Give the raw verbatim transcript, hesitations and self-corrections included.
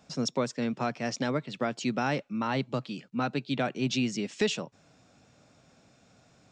on the Sports Gambling Podcast Network is brought to you by MyBookie. MyBookie dot a g is the official